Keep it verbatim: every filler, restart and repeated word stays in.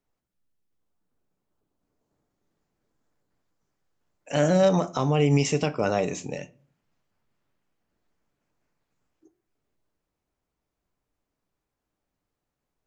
あー、まあ、あまり見せたくはないですね。